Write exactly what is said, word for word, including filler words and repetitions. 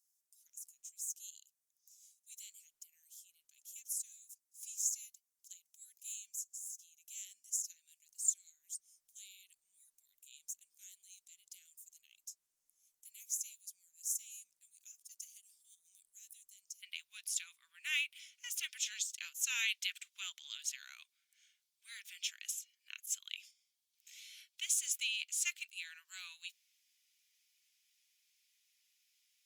cross-country ski. We then had dinner heated by camp stove, feasted, played board games, skied again, this time under the stars, played more board games, and finally bedded down for the night. The next day was more of the same, and we opted to head home rather than tend a wood stove overnight, as temperatures outside dipped well below zero. We're adventurous, not silly. This is the second year in a row we've